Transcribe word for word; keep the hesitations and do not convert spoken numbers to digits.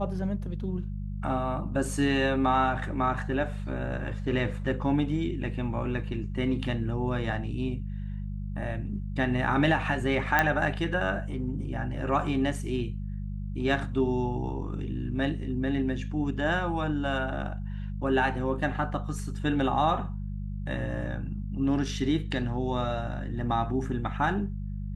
فاضي زي ما انت بتقول. اه بس مع مع اختلاف آه، اختلاف ده كوميدي، لكن بقول لك التاني كان اللي هو يعني ايه. آم، كان عاملها ح- زي حالة بقى كده، ان يعني رأي الناس ايه، ياخدوا المال المال المشبوه ده ولا ولا عادي. هو كان حتى قصة فيلم العار، آم، نور الشريف كان هو اللي مع ابوه في المحل.